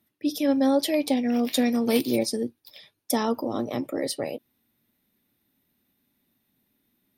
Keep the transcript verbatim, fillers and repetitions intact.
Became a military general during the late years of the Daoguang Emperor's reign.